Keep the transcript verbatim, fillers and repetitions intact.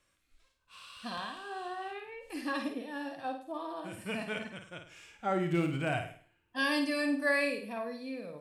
Hi. Yeah, applause. How are you doing today? I'm doing great. How are you?